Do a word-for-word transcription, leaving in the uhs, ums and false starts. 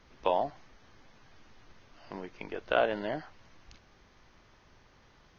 ball, and we can get that in there.